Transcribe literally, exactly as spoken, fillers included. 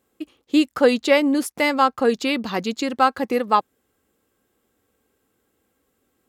ही खंयचेंय नुस्तें वा खंयचीय भाजी चिरपा खातीर वाप